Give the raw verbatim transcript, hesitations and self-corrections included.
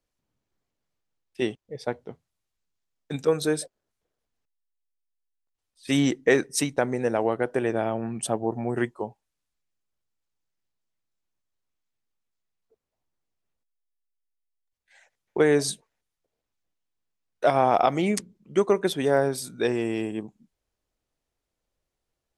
Sí, exacto. Entonces, sí, eh, sí, también el aguacate le da un sabor muy rico. Pues a, a mí, yo creo que eso ya es de